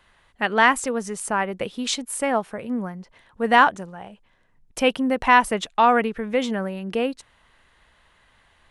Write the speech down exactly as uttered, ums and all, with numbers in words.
At last it was decided that he should sail for England without delay, taking the passage already provisionally engaged.